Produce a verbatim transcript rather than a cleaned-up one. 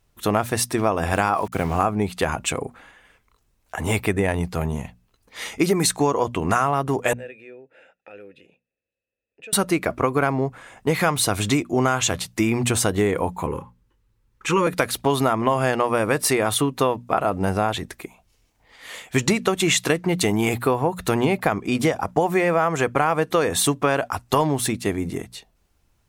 kto na festivale hrá okrem hlavných ťahačov. A niekedy ani to nie. Ide mi skôr o tú náladu, energiu a ľudí. Čo sa týka programu, nechám sa vždy unášať tým, čo sa deje okolo. Človek tak spozná mnohé nové veci a sú to parádne zážitky. Vždy totiž stretnete niekoho, kto niekam ide a povie vám, že práve to je super a to musíte vidieť.